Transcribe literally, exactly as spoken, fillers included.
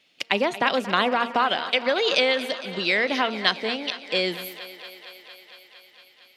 I guess that was my rock bottom. It really is weird how nothing is